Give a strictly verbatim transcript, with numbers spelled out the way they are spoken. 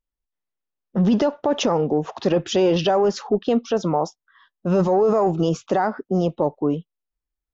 Widok pociągów, które przejeżdżały z hukiem przez most, wywoływał w niej strach i niepokój.